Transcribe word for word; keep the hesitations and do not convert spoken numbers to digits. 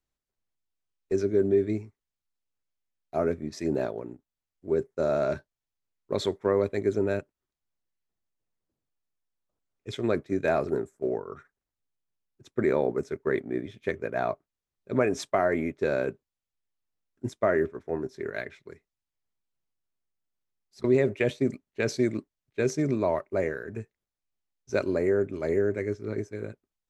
is a good movie. I don't know if you've seen that one with uh Russell Crowe, I think is in that. It's from like two thousand four. It's pretty old, but it's a great movie. You should check that out. It might inspire you to inspire your performance here, actually. So we have Jesse Jesse Jesse Laird. Is that Laird? Laird, I guess is how you say that.